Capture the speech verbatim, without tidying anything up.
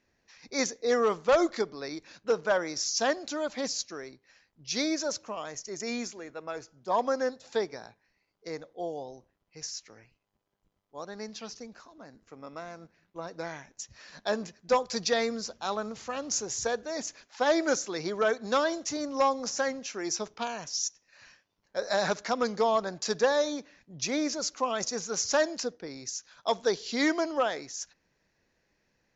is irrevocably the very center of history, Jesus Christ is easily the most dominant figure in all history. What an interesting comment from a man like that. And Doctor James Allen Francis said this famously. He wrote, nineteen long centuries have passed, uh, have come and gone, and today Jesus Christ is the centerpiece of the human race.